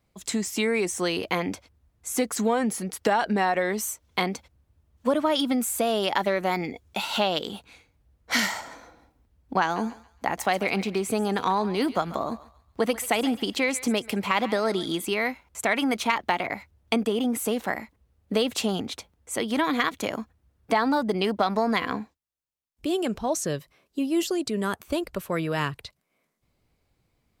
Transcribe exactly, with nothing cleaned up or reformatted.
too seriously, and six one since that matters, and what do I even say other than, hey? Well, that's why they're introducing an all-new Bumble, with exciting features to make compatibility easier, starting the chat better, and dating safer. They've changed, so you don't have to. Download the new Bumble now. Being impulsive, you usually do not think before you act.